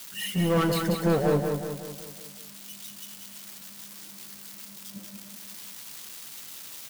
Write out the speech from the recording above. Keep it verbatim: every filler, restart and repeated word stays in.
She wants to go home.